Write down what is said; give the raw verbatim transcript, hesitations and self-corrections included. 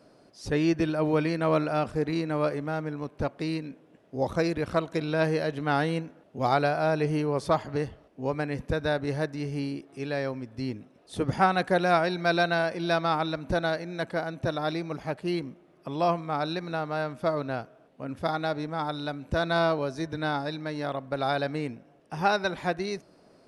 سيد الأولين والآخرين وإمام المتقين وخير خلق الله أجمعين، وعلى آله وصحبه ومن اهتدى بهديه إلى يوم الدين. سبحانك لا علم لنا إلا ما علمتنا إنك أنت العليم الحكيم. اللهم علمنا ما ينفعنا وانفعنا بما علمتنا وزدنا علما يا رب العالمين. هذا الحديث